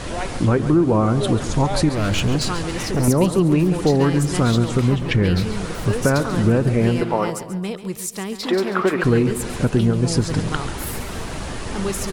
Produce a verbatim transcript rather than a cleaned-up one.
light blue eyes with foxy lashes, and he also leaned forward in silence from his chair, a fat red hand upon him, stared critically at the young assistant.